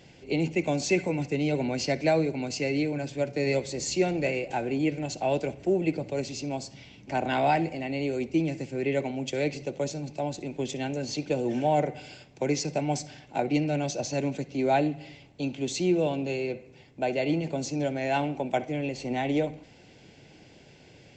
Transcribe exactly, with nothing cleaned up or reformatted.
En este consejo hemos tenido, como decía Claudio, como decía Diego, una suerte de obsesión de abrirnos a otros públicos. Por eso hicimos carnaval en la Neri Goitiño este febrero con mucho éxito. Por eso nos estamos incursionando en ciclos de humor. Por eso estamos abriéndonos a hacer un festival inclusivo donde bailarines con síndrome de Down compartieron el escenario